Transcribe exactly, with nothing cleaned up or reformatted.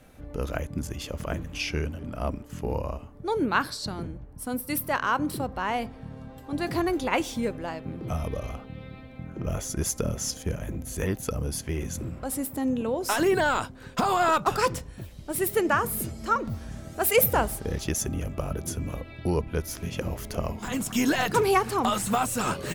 bereiten sich auf einen schönen Abend vor. Nun mach schon, sonst ist der Abend vorbei und wir können gleich hier bleiben. Aber was ist das für ein seltsames Wesen? Was ist denn los? Alina, hau ab! Oh Gott, was ist denn das? Tom, was ist das? Welches in ihrem Badezimmer urplötzlich auftaucht. Ein Skelett! Komm her, Tom! Aus Wasser!